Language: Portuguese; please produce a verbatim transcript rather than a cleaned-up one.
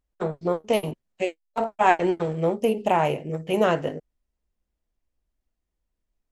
Não, não tem. Tem uma praia, não, não tem praia, não tem nada.